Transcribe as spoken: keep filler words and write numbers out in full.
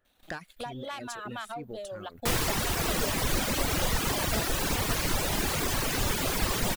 Back came the answer in a feeble tone.